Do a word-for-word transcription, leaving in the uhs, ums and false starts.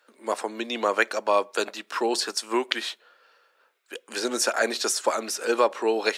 mal vom Mini mal weg, aber wenn die Pros jetzt wirklich, wir, wir sind uns ja einig, dass vor allem das elfer Pro recht